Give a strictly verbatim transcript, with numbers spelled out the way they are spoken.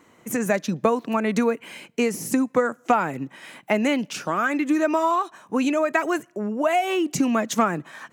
that you both want to do it is super fun. And then trying to do them all, well, you know what? That was way too much fun.